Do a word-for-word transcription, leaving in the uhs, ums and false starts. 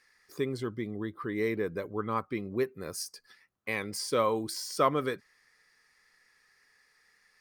things are being recreated that were not being witnessed. And so some of it